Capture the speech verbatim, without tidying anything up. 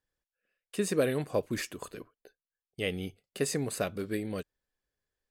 کسی برای اون پاپوش دوخته بود. یعنی کسی مسبب این ماجرا.